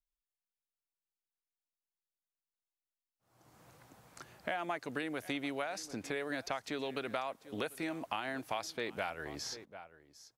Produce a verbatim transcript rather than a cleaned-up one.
Hey, I'm Michael Breen with E V West, and today we're going to talk to you a little bit about lithium iron phosphate batteries.